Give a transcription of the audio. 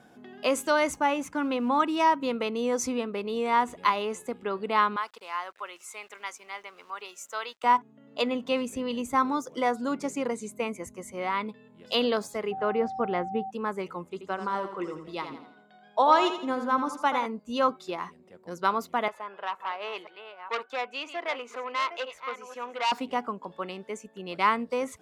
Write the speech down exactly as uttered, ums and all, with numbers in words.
Esto es País con Memoria, bienvenidos y bienvenidas a este programa creado por el Centro Nacional de Memoria Histórica, en el que visibilizamos las luchas y resistencias que se dan en los territorios por las víctimas del conflicto armado colombiano. Hoy nos vamos para Antioquia, nos vamos para San Rafael, porque allí se realizó una exposición gráfica con componentes itinerantes